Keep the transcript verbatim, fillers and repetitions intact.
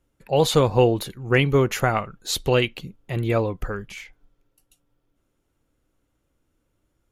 It also holds rainbow trout, splake, and yellow perch.